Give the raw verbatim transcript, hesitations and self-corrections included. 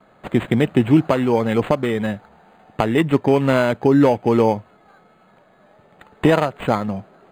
che, che mette giù il pallone, lo fa bene, palleggio con Collocolo, Terrazzano,